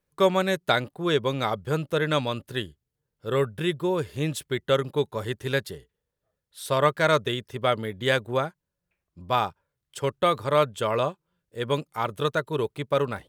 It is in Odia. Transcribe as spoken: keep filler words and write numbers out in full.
ଲୋକମାନେ ତାଙ୍କୁ ଏବଂ ଆଭ୍ୟନ୍ତରୀଣ ମନ୍ତ୍ରୀ ରୋଡ୍ରିଗୋ ହିଞ୍ଜପିଟର୍‌ଙ୍କୁ କହିଥିଲେ ଯେ ସରକାର ଦେଇଥିବା ମିଡିଆ ଗୁଆ, ବା ଛୋଟ ଘର ଜଳ ଏବଂ ଆର୍ଦ୍ରତାକୁ ରୋକିପାରୁନାହିଁ ।